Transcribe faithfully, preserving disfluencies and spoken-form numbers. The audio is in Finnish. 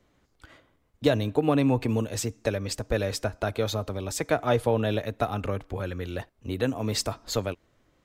Ja niin kuin moni muukin mun esittelemistä peleistä, tämäkin on saatavilla sekä iPhoneille että Android-puhelimille niiden omista sovelluksista.